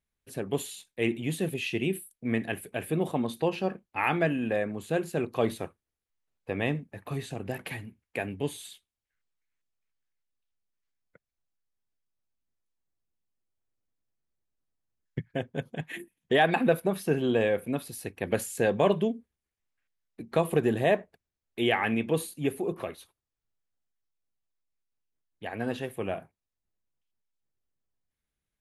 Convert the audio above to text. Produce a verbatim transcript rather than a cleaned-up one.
مسلسل، بص يوسف الشريف من الف- ألفين وخمستاشر عمل مسلسل قيصر. تمام، القيصر ده كان كان بص. يعني احنا في نفس ال... في نفس السكه، بس برضو كفر دلهاب يعني بص يفوق القيصر. يعني انا شايفه لا.